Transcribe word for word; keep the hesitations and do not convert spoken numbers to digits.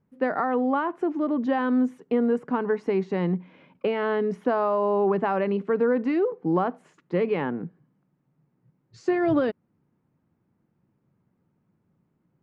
There are lots of little gems in this conversation, and so without any further ado, let's dig in. Sherilyn.